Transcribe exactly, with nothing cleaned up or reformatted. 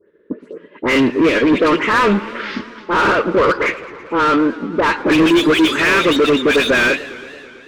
And, you know, you don't have uh, work. Um, that's when you, when you have a little bit of that